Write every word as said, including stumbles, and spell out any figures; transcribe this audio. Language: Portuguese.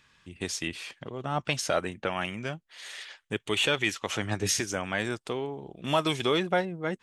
E Recife. Eu vou dar uma pensada então ainda. Depois te aviso qual foi a minha decisão, mas eu tô. Uma dos dois vai, vai